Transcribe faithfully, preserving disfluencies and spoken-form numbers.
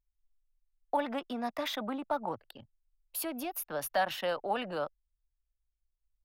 Ольга и Наташа были погодки. Все детство старшая Ольга